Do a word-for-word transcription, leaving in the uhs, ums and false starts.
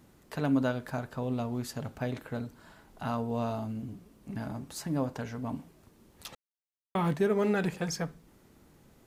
کله مو دغه کار کول له هغوی سره پیل کړل او څنګه وه تجربه مو؟ ډېره مننه لیکوال صاحب.